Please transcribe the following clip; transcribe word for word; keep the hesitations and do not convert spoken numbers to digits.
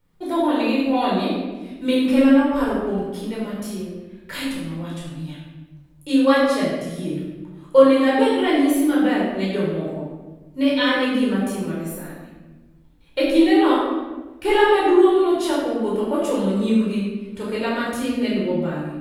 Dhogoni gi ng'uoni, min kendo noparo kuom kinde matin, kaeto nowacho niya, iwach adier, onego abed ranyisi maber ne jomoko, ne an e gima timore sani. E kindeno, Kela maduong' nochako wuotho kochomo nyimgi, to Kela matin ne luwo bang'e.